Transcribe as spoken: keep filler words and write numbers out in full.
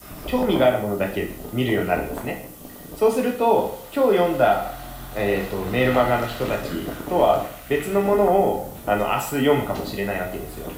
興味があるものだけ見るようになるんですね。そうすると今日読んだ、えー、とメールマガの人たちとは別のものをあの明日読むかもしれないわけですよ。